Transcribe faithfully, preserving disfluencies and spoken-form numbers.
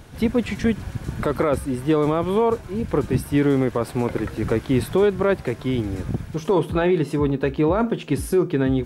Типа чуть-чуть как раз и сделаем обзор и протестируем, и посмотрите, какие стоит брать, какие нет. Ну что, установили сегодня такие лампочки, ссылки на них